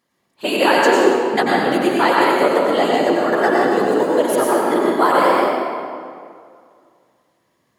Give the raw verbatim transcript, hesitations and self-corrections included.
ஹே ராஜு, நம்ம நிதி காய்கறி தோட்டத்தில் இந்த புடலங்காய் எவ்வளோ பெருசாக வளர்ந்துருக்கு பாரு.